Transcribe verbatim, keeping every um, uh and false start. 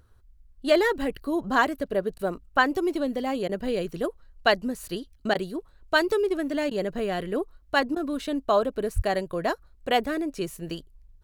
ఎలా భట్కు భారత ప్రభుత్వం పంతొమ్మిది వందల ఎనభై ఐదులో పద్మశ్రీ మరియు పంతొమ్మిది వందల ఎనభై ఆరులో పద్మభూషణ్ పౌర పురస్కారం కూడా ప్రదానం చేసింది.